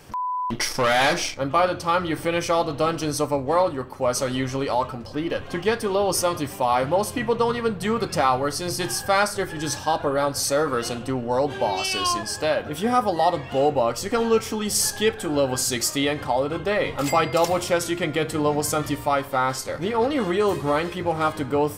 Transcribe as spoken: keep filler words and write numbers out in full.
trash, and by the time you finish all the dungeons of a world, your quests are usually all completed. To get to level seventy-five, most people don't even do the tower, since it's faster if you just hop around servers and do world bosses instead. If you have a lot of Bulbucks, you can literally skip to level sixty and call it a day, and by double chest you can get to level seventy-five faster. The only real grind people have to go through